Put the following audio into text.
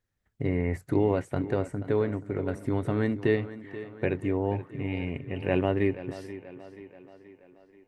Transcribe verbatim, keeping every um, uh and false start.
Eh, estuvo bastante, bastante bueno, pero lastimosamente perdió eh, el Real Madrid. Pues